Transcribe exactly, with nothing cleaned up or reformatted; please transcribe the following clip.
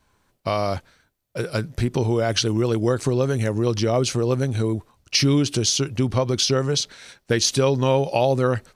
Uh, uh, people who actually really work for a living, have real jobs for a living, who choose to do public service. They still know all their